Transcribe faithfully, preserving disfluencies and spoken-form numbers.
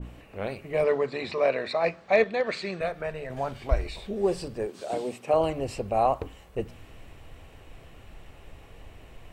right. together with these letters. I, I have never seen that many in one place. Who was it that I was telling this about? That